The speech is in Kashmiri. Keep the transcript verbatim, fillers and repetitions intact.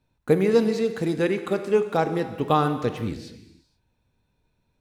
قمیضن ہٕنٛزِ خریدٲری خٲطرٕ کر مےٚ دُکان تجویز۔